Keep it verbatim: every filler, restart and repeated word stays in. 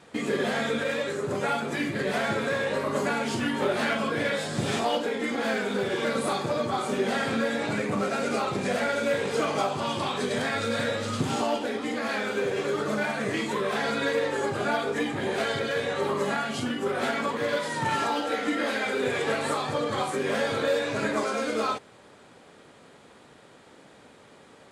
He can handle it, down the deep can handle it, down the street with a hammer, bitch. All day you can handle it. When the top of the box, you handle it. When they come down the block, you handle it. Jump out, pump out, you handle it. All day you can handle it. If we go down the heat, you can handle it. If we go down the deep, you can handle it. If we go down the street with a hammer, bitch. All day you can handle it. When the top of the box, you handle it. When they come down the block.